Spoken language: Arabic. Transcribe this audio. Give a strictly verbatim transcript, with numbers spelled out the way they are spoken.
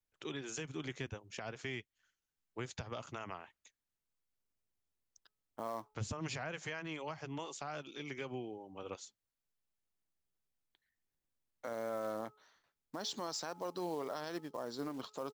بتقولي ازاي بتقولي كده ومش عارف ايه، ويفتح بقى خناقه معاك. اه. بس انا مش عارف يعني واحد ناقص عقل ايه اللي جابه مدرسه. آه، ماشي. ما ساعات برضو الأهالي بيبقوا عايزينهم يختاروا